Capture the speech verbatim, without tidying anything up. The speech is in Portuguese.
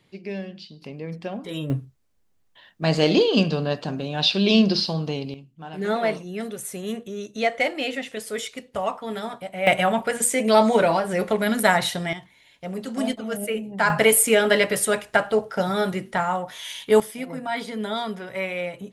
gigante, entendeu? Então, Sim. mas é lindo, né, também. Eu acho lindo o som dele, Não, é maravilhoso. lindo, sim. E, e até mesmo as pessoas que tocam, não, é, é uma coisa assim glamourosa, eu pelo menos acho, né? É muito É, bonito você estar apreciando ali a pessoa que está tocando e tal. Eu fico é. imaginando, é,